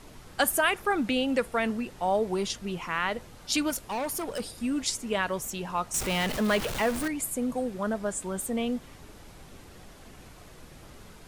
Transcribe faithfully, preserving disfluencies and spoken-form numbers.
Aside from being the friend we all wish we had, she was also a huge Seattle Seahawks fan, and like every single one of us listening,